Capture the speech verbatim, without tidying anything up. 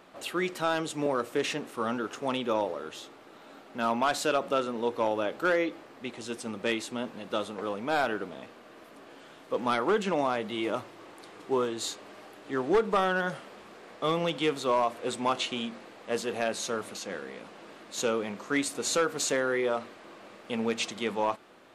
Three times more efficient for under twenty dollars. Now my setup doesn't look all that great because it's in the basement and it doesn't really matter to me. But my original idea was your wood burner only gives off as much heat as it has surface area. So increase the surface area in which to give off